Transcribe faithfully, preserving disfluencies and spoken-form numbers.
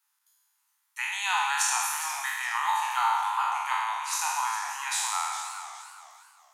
Tenía una estación meteorológica automática con vista por el día solar.